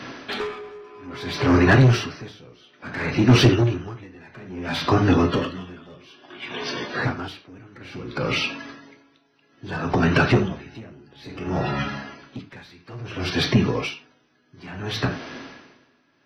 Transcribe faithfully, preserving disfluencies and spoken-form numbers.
Los extraordinarios sucesos acaecidos en un inmueble de la calle Gascón de Gotor número dos jamás fueron resueltos. La documentación oficial se quemó y casi todos los testigos ya no están.